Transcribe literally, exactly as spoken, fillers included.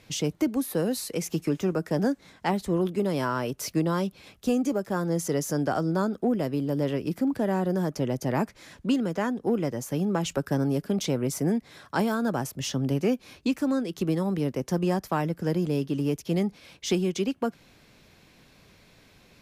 Manşette bu söz eski Kültür Bakanı Ertuğrul Günay'a ait. Günay, kendi bakanlığı sırasında alınan Urla villaları yıkım kararını hatırlatarak bilmeden Urla'da Sayın Başbakan'ın yakın çevresinin ayağına basmışım dedi. Yıkımın iki bin on birde tabiat varlıkları ile ilgili yetkinin Şehircilik Bakanı